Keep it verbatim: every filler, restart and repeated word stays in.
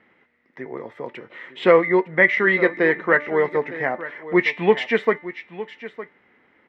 the oil filter. So you'll make sure you get the correct oil filter cap, which looks just like which looks just like